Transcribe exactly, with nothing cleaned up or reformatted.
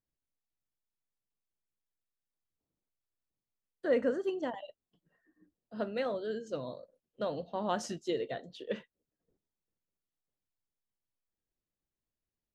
对，可是听起来很没有就是什么那种花花世界的感觉。